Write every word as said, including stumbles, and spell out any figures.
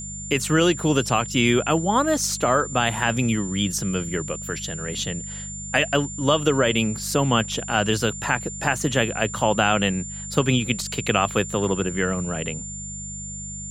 It's really cool to talk to you. I want to start by having you read some of your book, First Generation. I, I love the writing so much. Uh, there's a pack, passage I, I called out and I was hoping you could just kick it off with a little bit of your own writing.